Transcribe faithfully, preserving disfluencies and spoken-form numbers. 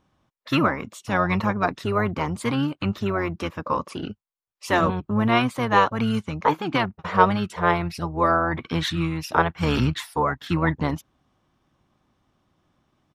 keywords. So we're going to talk about keyword density and keyword difficulty. So when I say that, what do you think? I think of how many times a word is used on a page for keyword density.